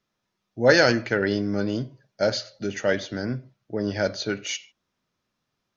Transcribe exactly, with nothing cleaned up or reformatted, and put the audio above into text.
“Why are you carrying money?” asked the tribesman, when he had searched.